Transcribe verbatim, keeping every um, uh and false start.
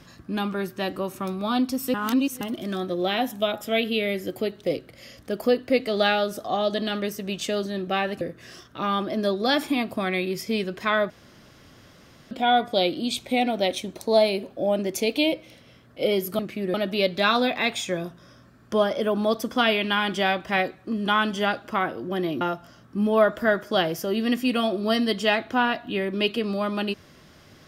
numbers that go from one to sixty-nine, and on the last box right here is the quick pick. The quick pick allows all the numbers to be chosen by the um in the left hand corner you see the power power play. Each panel that you play on the ticket is going to be a dollar extra, but it'll multiply your non-jackpot non-jackpot winning uh, more per play. So even if you don't win the jackpot, you're making more money